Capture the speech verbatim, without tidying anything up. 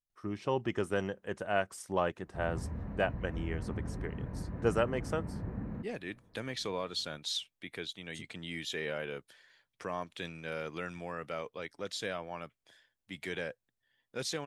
crucial because then it acts like it has that many years of experience. Does that make sense? Yeah, dude, that makes a lot of sense because, you know, you can use A I to prompt and uh, learn more about, like, let's say I want to be good at, let's say I